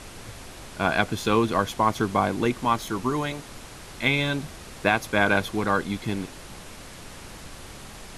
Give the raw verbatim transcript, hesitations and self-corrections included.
uh, episodes are sponsored by Lake Monster Brewing and That's Badass Wood Art. You can